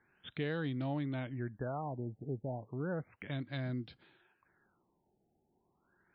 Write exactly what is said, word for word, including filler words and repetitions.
scary knowing that your dad is, is at risk. And, and